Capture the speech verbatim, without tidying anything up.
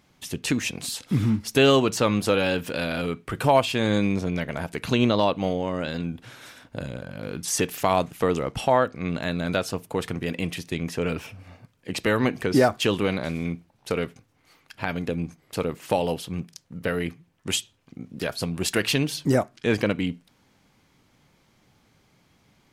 institutions, mm-hmm. still with some sort of uh, precautions, and they're going to have to clean a lot more and uh, sit far further apart, and, and, and that's of course going to be an interesting sort of experiment because yeah. children and sort of having them sort of follow some very rest- yeah some restrictions yeah. is going to be